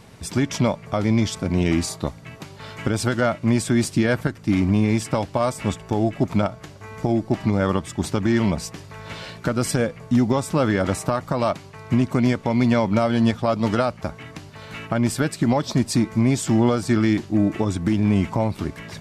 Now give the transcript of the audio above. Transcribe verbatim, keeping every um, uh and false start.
Slično, ali ništa nije isto. Pre svega, nisu isti efekti i nije ista opasnost po, ukupna, po ukupnu evropsku stabilnost. Kada se Jugoslavija rastakala, niko nije pominjao obnavljanje hladnog rata, a ni svetski moćnici nisu ulazili u ozbiljniji konflikt.